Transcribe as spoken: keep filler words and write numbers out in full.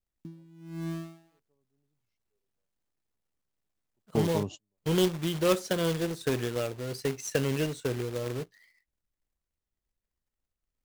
Ama bunu bir dört sene önce de söylüyorlardı. sekiz sene önce de söylüyorlardı.